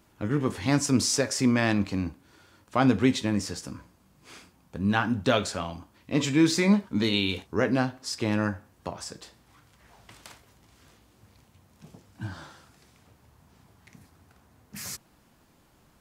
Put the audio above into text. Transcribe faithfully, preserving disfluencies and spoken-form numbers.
A group of handsome, sexy men can find the breach in any system, but not in Doug's home. Introducing the Retina Scanner Faucet.